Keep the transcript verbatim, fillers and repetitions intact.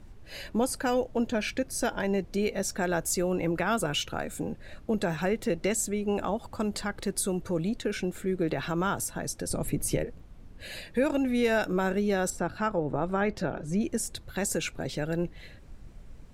Moskau unterstütze eine Deeskalation im Gazastreifen, unterhalte deswegen auch Kontakte zum politischen Flügel der Hamas, heißt es offiziell. Hören wir Maria Sacharowa weiter. Sie ist Pressesprecherin